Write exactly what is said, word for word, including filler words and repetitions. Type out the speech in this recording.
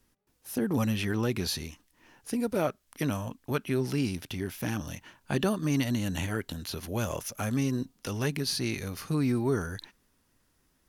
Third one is your legacy. Think about, you know, what you'll leave to your family. I don't mean any inheritance of wealth. I mean the legacy of who you were